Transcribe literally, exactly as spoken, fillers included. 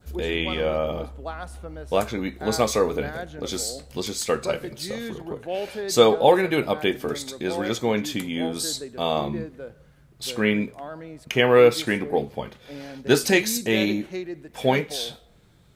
a uh, well actually we, let's not start with anything. Let's just let's just start typing stuff real quick. So all we're going to do an update first is we're just going to use um, screen camera screen to world point. This takes a point